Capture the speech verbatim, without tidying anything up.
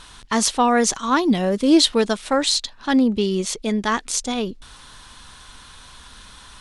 As far as I know, these were the first honeybees in that state.